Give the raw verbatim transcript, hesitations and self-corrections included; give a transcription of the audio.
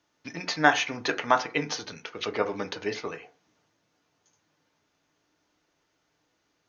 An international diplomatic incident with the government of Italy.